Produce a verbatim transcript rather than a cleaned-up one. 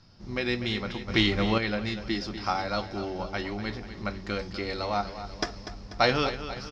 ไม่ได้มีมาทุกปีนะเว้ยแล้วนี่ปีสุดท้ายแล้วกูอายุไม่มันเกินเกณฑ์แล้วอะไปเถอะ